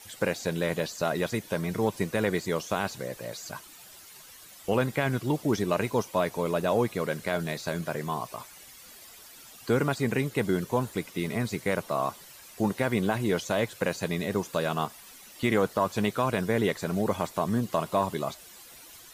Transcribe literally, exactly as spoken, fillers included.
Expressen-lehdessä ja sittemmin Ruotsin televisiossa S V T:ssä. Olen käynyt lukuisilla rikospaikoilla ja oikeudenkäynneissä ympäri maata. Törmäsin Rinkebyn konfliktiin ensi kertaa, kun kävin lähiössä Expressenin edustajana kirjoittaakseni kahden veljeksen murhasta Myntan kahvilasta.